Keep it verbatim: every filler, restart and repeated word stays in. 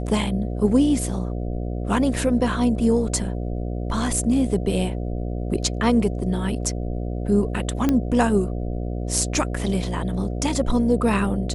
Then a weasel, running from behind the altar, passed near the bear, which angered the knight, who at one blow struck the little animal dead upon the ground.